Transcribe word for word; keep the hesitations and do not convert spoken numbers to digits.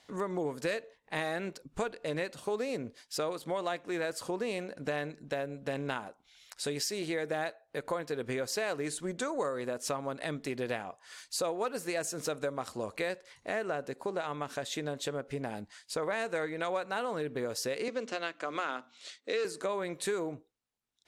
removed it and put in it chulin. So it's more likely that it's chulin than, than, than not. So you see here that, according to the Biyoseh, at least, we do worry that someone emptied it out. So what is the essence of their machloket? Ela de kula amachashinan shemapinan. So rather, you know what, not only the Biyoseh, even Tanakama is going to